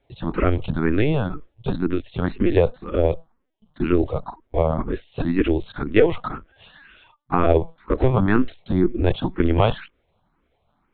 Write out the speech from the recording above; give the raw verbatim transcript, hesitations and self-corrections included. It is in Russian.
эти вот рамки двойные, то есть до двадцати восьми лет э, ты жил как, э, социализировался как девушка, а в какой момент ты начал понимать,